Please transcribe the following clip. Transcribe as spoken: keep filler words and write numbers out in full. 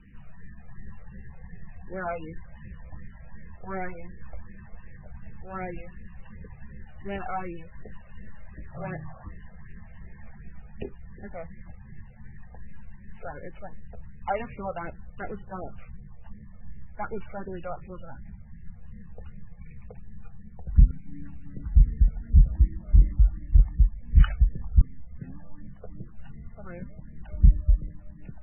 Where are you? Where are you? Where are you? Where are you? Where? Okay. So it's like I just saw that. That was dark. That was totally dark, wasn't it? Hello.